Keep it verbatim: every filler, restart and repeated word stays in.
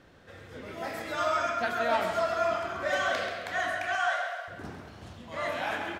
Catch the arms.